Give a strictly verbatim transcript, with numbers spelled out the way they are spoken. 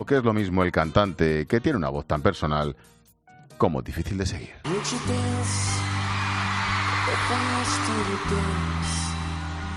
que es lo mismo el cantante, que tiene una voz tan personal como difícil de seguir.